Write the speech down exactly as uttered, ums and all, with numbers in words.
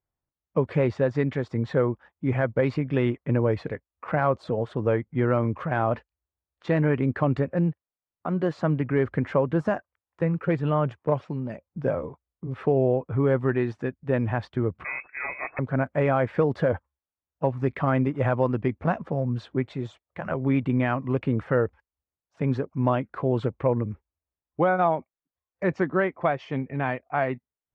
Okay, so that's interesting. So you have basically, in a way, sort of crowdsource, although your own crowd, generating content and under some degree of control. Does that then create a large bottleneck, though, for whoever it is that then has to approve some kind of A I filter of the kind that you have on the big platforms, which is kind of weeding out, looking for things that might cause a problem? Well, it's a great question, and I, I